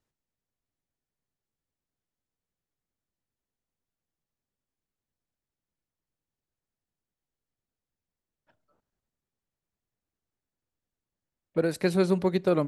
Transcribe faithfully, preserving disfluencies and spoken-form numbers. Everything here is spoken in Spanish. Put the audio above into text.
Pero es que eso es un poquito lo